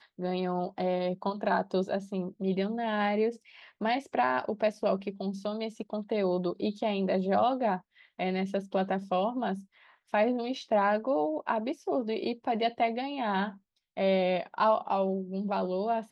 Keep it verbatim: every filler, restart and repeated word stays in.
ganham é, contratos assim milionários, mas para o pessoal que consome esse conteúdo e que ainda joga é, nessas plataformas, faz um estrago absurdo e pode até ganhar é, algum valor